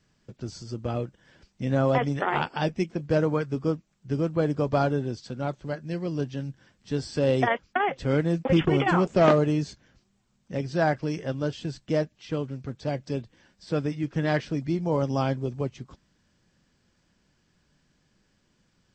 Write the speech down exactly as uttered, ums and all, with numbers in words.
what this is about. You know, That's I mean, right. I, I think the better way, the good, the good way to go about it is to not threaten their religion. Just say, That's right. turn in people into don't. authorities. Exactly, and let's just get children protected so that you can actually be more in line with what you